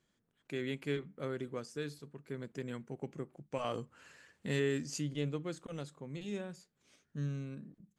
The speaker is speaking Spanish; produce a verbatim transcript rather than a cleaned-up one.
Qué bien que averiguaste esto porque me tenía un poco preocupado. Eh, siguiendo pues con las comidas, mm,